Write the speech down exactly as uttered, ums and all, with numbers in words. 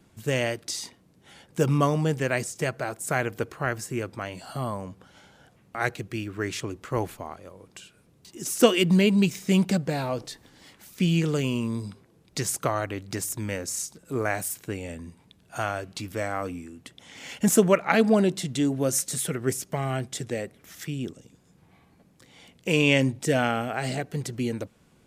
that the moment that I step outside of the privacy of my home, I could be racially profiled. So it made me think about feeling discarded, dismissed, less than, uh, devalued. And so what I wanted to do was to sort of respond to that feeling. And uh, I happened to be in the